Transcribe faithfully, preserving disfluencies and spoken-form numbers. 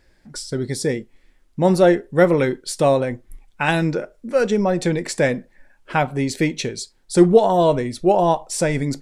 So we can see Monzo, Revolut, Starling and Virgin Money to an extent have these features. So what are these? What are savings